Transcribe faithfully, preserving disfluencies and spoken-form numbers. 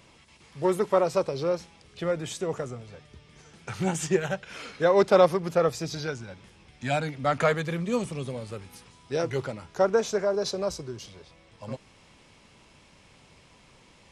Bozluk parası atacağız. Kime düştü o kazanacak. Nasıl ya? Ya o tarafı bu tarafı seçeceğiz yani. Yani ben kaybederim diyor musun o zaman Zabit? Ya Gökhan'a. Kardeşle kardeşle nasıl dövüşeceğiz? Ama